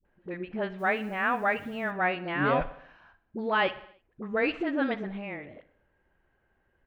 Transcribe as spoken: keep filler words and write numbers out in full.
Because right now, right here and right now, yeah. like, racism is inherited.